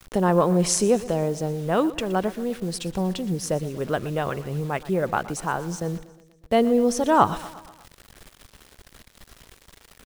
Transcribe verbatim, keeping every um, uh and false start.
Then I will only see if there is any note or letter for me from Mister Thornton, who said he would let me know anything he might hear about these houses, and then we will set off.